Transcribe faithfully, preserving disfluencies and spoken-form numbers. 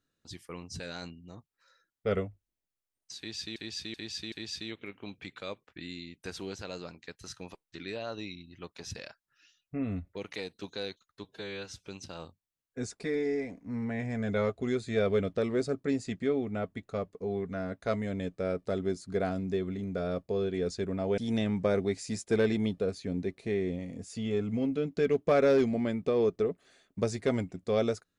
si fuera un sedán, ¿no? Claro. Sí, sí, sí, sí, sí, sí, sí, sí, yo creo que un pickup y te subes a las banquetas con facilidad y lo que sea. Hmm. Porque tú qué, tú qué habías pensado. Es que me generaba curiosidad. Bueno, tal vez al principio una pickup o una camioneta tal vez grande, blindada, podría ser una buena. Sin embargo, existe la limitación de que si el mundo entero para de un momento a otro, básicamente todas las